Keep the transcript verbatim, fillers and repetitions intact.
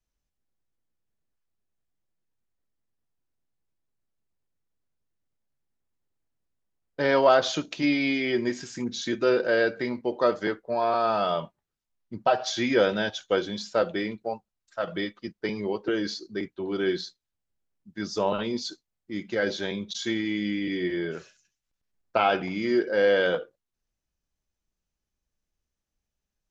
É, eu acho que nesse sentido é, tem um pouco a ver com a empatia, né? Tipo, a gente saber, encon- saber que tem outras leituras, visões e que a gente tá ali é,